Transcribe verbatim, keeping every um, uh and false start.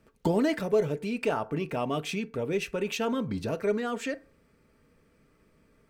કોને ખબર હતી કે આપણી કામાક્ષી પ્રવેશ પરીક્ષામાં બીજા ક્રમે આવશે?